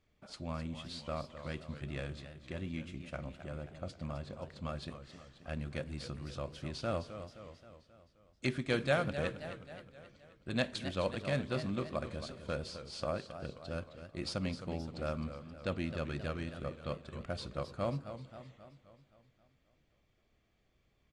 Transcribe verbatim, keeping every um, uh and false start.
That's why you should start creating videos, get a YouTube channel together, customize it, optimize it, and you'll get these sort of results for yourself. If we go down a bit, the next result, again, it doesn't look like us at first sight, but uh, it's something called um, w w w dot impressor dot com.